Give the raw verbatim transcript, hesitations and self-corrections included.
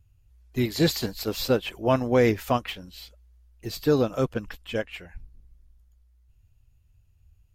The existence of such one-way functions is still an open conjecture.